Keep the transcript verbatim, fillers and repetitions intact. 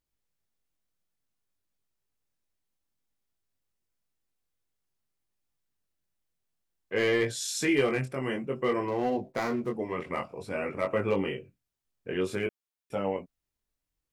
Eh, sí, honestamente, pero no tanto como el rap. O sea, el rap es lo mío. Eh, Yo soy